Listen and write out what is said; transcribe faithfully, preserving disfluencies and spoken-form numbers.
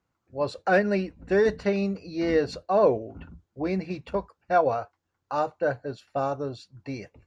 was only thirteen years old when he took power after his father's death.